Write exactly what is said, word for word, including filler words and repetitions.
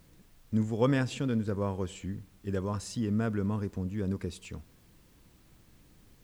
Nous vous remercions de nous avoir reçus et d'avoir si aimablement répondu à nos questions.